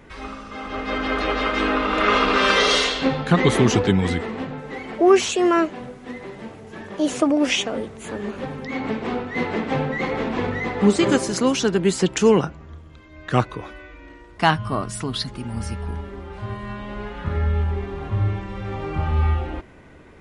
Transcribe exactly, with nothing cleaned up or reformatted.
Kako slušate muziku? Ušima i slušalicama. Muzika se sluša da bi se čula. Kako? Kako slušati muziku?